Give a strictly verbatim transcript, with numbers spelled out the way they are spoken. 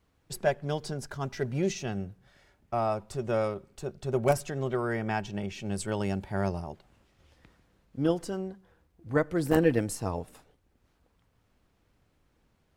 respect Milton's contribution uh, to, the, to, to the Western literary imagination is really unparalleled. Milton represented himself